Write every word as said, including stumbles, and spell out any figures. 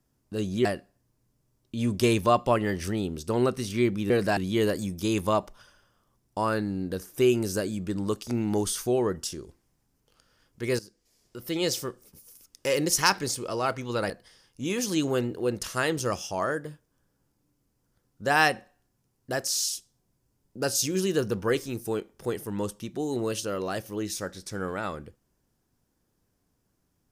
the year that you gave up on your dreams. Don't let this year be the year that you gave up on the things that you've been looking most forward to. Because the thing is, for and this happens to a lot of people that I usually when when times are hard, that that's that's usually the, the breaking point point for most people in which their life really starts to turn around.